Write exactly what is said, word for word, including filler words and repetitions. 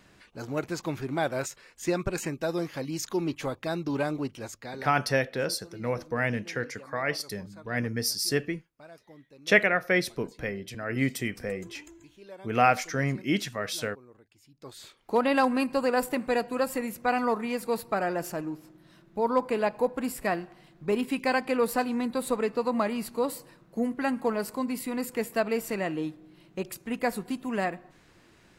Las muertes confirmadas se han presentado en Jalisco, Michoacán, Durango y Tlaxcala. Contact us at the North Brandon Church of Christ in Brandon, Mississippi. Check out our Facebook page and our YouTube page. We live stream each of our services. Con el aumento de las temperaturas se disparan los riesgos para la salud, por lo que la Copriscal verificará que los alimentos, sobre todo mariscos, cumplan con las condiciones que establece la ley, explica su titular.